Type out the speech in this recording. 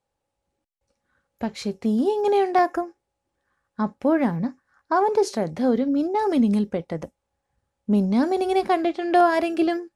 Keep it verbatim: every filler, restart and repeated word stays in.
പക്ഷെ തീ എങ്ങനെ ഉണ്ടാക്കും? അപ്പോഴാണ് അവൻ്റെ ശ്രദ്ധ ഒരു മിന്നാമിനുങ്ങിൽ പെട്ടത്. മിന്നാമിനുങ്ങിനെ കണ്ടിട്ടുണ്ടോ ആരെങ്കിലും?